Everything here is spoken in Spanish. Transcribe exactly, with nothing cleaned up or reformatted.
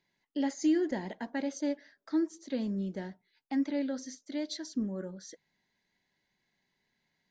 La ciudad aparece constreñida entre los estrechos muros.